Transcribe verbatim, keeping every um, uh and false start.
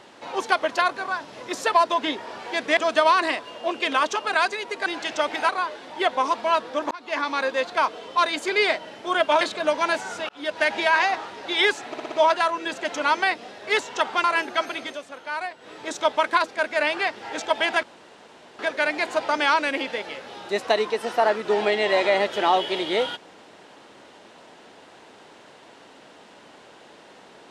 उसका प्रचार कर रहा है। इससे बात होगी कि जो जवान हैं उनकी लाशों पर राजनीति करनी चाहिए चौकीदार रहा। ये बहुत बड़ा दुर्भाग्य है हमारे देश का, और इसीलिए पूरे देश के लोगों ने ये तय किया है कि इस दो हज़ार उन्नीस के चुनाव में इस चप्पन एंड कंपनी की जो सरकार है इसको बर्खास्त करके रहेंगे, इसको बेदखल करेंगे, सत्ता में आने नहीं देंगे। जिस तरीके से सर अभी दो महीने रह गए हैं चुनाव के लिए,